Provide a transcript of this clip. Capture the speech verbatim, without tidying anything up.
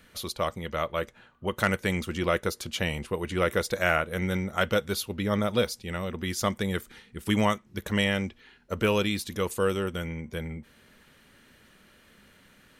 was talking about, like, what kind of things would you like us to change? What would you like us to add? And then I bet this will be on that list. You know, it'll be something, if, if we want the command abilities to go further, then, then